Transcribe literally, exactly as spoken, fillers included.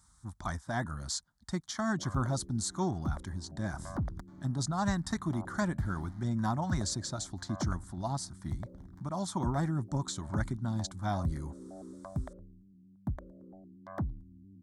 of Pythagoras take charge of her husband's school after his death? And does not antiquity credit her with being not only a successful teacher of philosophy, but also a writer of books of recognized value?